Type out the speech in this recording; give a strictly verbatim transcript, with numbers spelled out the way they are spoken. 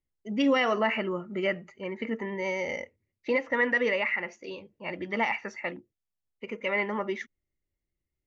دي هواية والله حلوة بجد، يعني فكرة ان في ناس كمان ده بيريحها نفسيا، يعني بيديلها احساس حلو. فكرة كمان ان هما بيشوفوا